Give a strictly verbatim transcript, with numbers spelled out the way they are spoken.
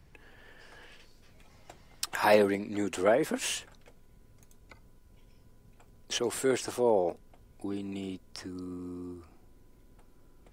hiring new drivers. So first of all we need to